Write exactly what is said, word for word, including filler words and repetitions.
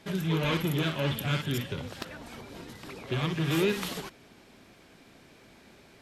Sie heute hier aufs Herzlichste. Wir haben gesehen,